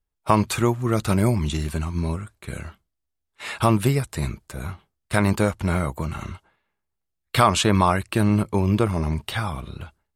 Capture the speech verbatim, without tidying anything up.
Han tror att han är omgiven av mörker. Han vet inte, kan inte öppna ögonen. Kanske är marken under honom kall,